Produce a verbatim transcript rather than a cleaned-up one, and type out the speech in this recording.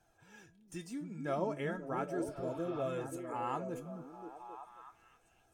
Did you know Aaron Rodgers' brother was on the